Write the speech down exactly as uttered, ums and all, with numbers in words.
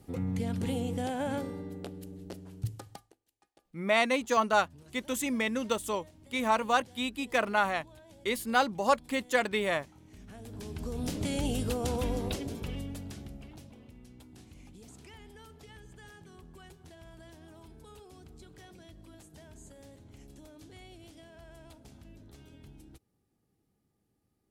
te abriga। ਮੈਂ ਨਹੀਂ ਚਾਹੁੰਦਾ ਕਿ ਤੁਸੀਂ ਮੈਨੂੰ ਦੱਸੋ ਕਿ ਹਰ ਵਾਰ ਕੀ ਕੀ ਕਰਨਾ ਹੈ। ਇਸ ਨਾਲ ਬਹੁਤ ਖਿਝ ਚੜ੍ਹਦੀ ਹੈ।